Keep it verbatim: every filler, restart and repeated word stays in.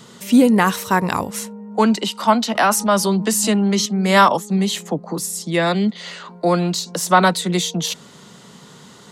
vielen Nachfragen auf. Und ich konnte erstmal so ein bisschen mich mehr auf mich fokussieren. Und es war natürlich ein